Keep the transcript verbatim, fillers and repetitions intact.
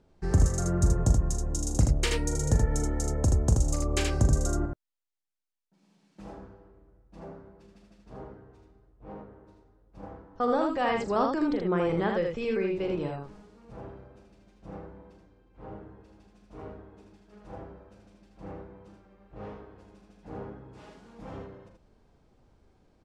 Hello guys, welcome to my another theory video.